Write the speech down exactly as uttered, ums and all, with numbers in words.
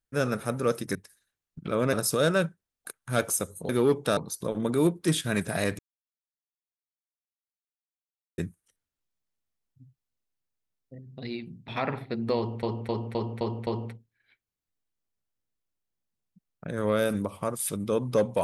ده انا لحد دلوقتي كده. لو انا على سؤالك هكسب، لو جاوبت بس لو ما جاوبتش هنتعادل. طيب حرف الضاد ضاد ضاد ضاد ضاد ضاد. حيوان بحرف الضاد ضبع.